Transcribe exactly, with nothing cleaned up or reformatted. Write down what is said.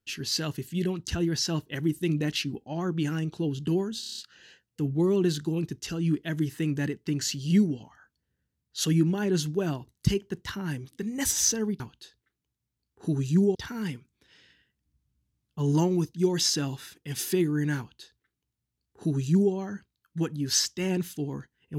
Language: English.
yourself, if you don't tell yourself everything that you are behind closed doors, the world is going to tell you everything that it thinks you are. So you might as well take the time, the necessary out, who you are, time, alone with yourself and figuring out who you are, what you stand for,